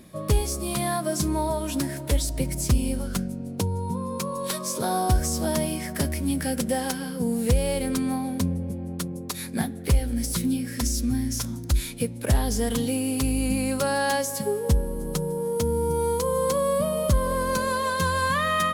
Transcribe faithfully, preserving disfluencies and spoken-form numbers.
Песни о возможных перспективах, в словах своих как никогда уверенно. Напевность в них и смысл, и прозорливость.